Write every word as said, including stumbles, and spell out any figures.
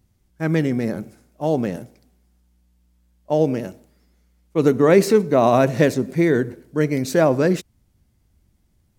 How many men? All men. All men. For the grace of God has appeared, bringing salvation